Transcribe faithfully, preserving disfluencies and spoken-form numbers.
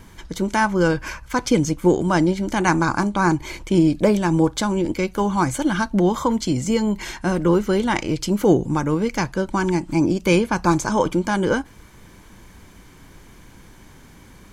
Chúng ta vừa phát triển dịch vụ mà nhưng chúng ta đảm bảo an toàn thì đây là một trong những cái câu hỏi rất là hắc búa, không chỉ riêng đối với lại chính phủ mà đối với cả cơ quan ngành, ngành y tế và toàn xã hội chúng ta nữa.